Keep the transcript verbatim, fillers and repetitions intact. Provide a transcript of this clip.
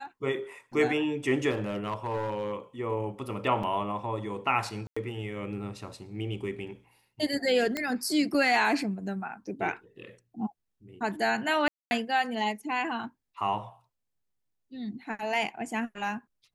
贵贵宾卷卷的，然后又不怎么掉毛，然后有大型贵宾，也有那种小型迷你贵宾。对对对，有那种巨贵啊什么的嘛，对对吧？对对，嗯，没错。好的，那我想一个，你来猜哈。好，嗯，好嘞，我想好了。